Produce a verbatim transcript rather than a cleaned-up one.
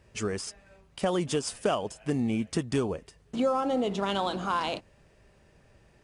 dangerous, Kelly just felt the need to do it. You're on an adrenaline high.